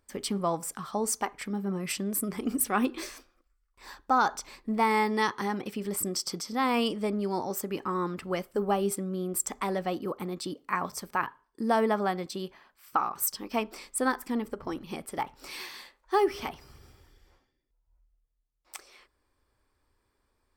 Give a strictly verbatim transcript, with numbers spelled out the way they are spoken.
which involves a whole spectrum of emotions and things, right? But then um, if you've listened to today, then you will also be armed with the ways and means to elevate your energy out of that low level energy fast, okay? So that's kind of the point here today. Okay.